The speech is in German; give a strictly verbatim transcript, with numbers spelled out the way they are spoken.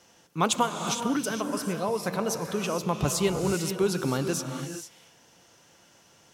Manchmal sprudelt es einfach aus mir raus, da kann das auch durchaus mal passieren, ohne dass es böse gemeint ist.